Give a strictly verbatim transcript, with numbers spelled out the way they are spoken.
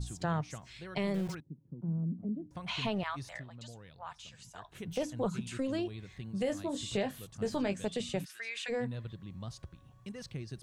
stops and um, and just hang out there, like just watch yourself. This will truly, this will shift, this will make such a shift for you, Sugar. Inevitably must be. In this case, it's